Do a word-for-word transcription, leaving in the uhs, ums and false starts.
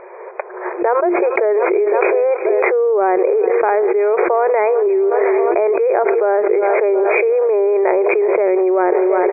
Number sequence is K two one eight five zero four nine U and date of birth is twenty-three May nineteen seventy-one.